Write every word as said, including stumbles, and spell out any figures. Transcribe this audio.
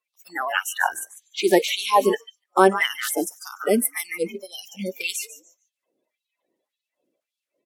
no one else does. She's like, she has an unmatched sense of confidence, and when people laugh in her face,